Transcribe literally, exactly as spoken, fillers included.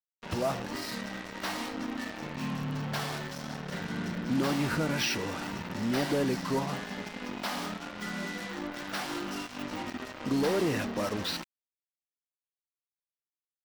Плакать. Но нехорошо, недалеко. Глория по-русски.